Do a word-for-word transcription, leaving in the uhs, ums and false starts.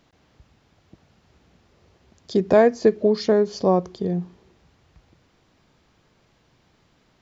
китайцы кушают сладкие